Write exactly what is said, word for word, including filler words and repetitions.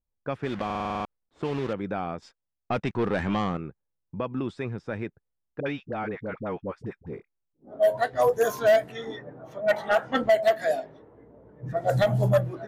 कफिल बाल, सोनू रविदास, अतिकुर रहमान, बबलू सिंह सहित कई कार्यकर्ता उपस्थित थे। बैठक का उद्देश्य है कि संगठनात्मक बैठक है, संगठन को मजबूती